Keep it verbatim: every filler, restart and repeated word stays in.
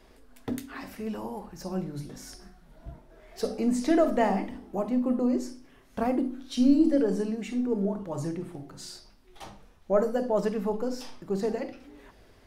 I feel, oh, it's all useless. So instead of that, what you could do is try to change the resolution to a more positive focus. What is that positive focus? You could say that